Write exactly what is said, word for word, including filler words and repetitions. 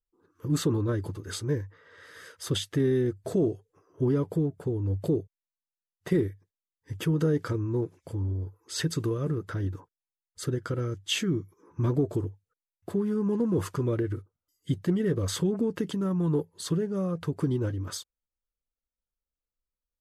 嘘のないことですね。そして、孝、親孝行の孝、弟、兄弟間のこの節度ある態度、それから忠、真心、こういうものも含まれる。言ってみれば総合的なもの、それが徳になります。